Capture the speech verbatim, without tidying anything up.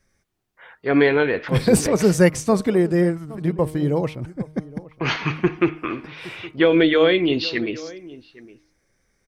Jag menar det. tjugohundrasexton skulle ju, det är, det är bara fyra år sedan. Ja, men jag är ingen kemist.